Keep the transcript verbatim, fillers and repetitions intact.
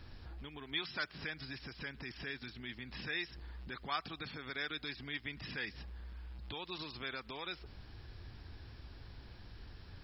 número mil setecentos e sessenta e seis barra dois mil e vinte e seis, de quatro de fevereiro de dois mil e vinte e seis. Todos os vereadores